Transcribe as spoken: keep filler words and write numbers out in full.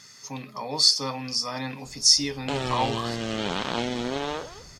Von Auster und seinen Offizieren auch.